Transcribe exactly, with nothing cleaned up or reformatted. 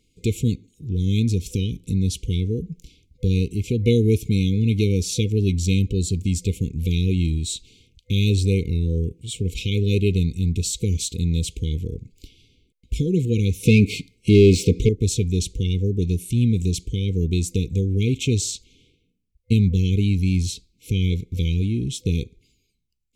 different lines of thought in this proverb, but if you'll bear with me, I want to give us several examples of these different values as they are sort of highlighted and, and discussed in this proverb. Part of what I think is the purpose of this proverb, or the theme of this proverb, is that the righteous embody these five values, that